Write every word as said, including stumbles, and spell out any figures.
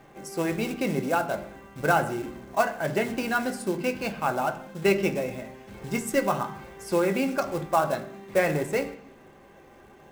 soybean के निर्यातक Brazil और अर्जेंटीना में सूखे के हालात देखे गए हैं, जिससे वहां सोयाबीन का उत्पादन पहले से